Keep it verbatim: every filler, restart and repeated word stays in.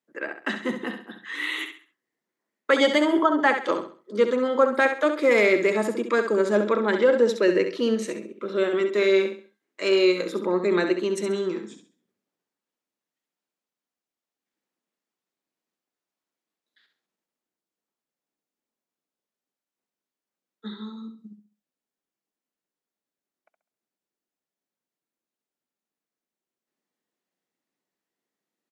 Pues yo tengo un contacto, yo tengo un contacto que deja ese tipo de cosas al por mayor después de quince. Pues obviamente, eh, supongo que hay más de quince niños. Ah,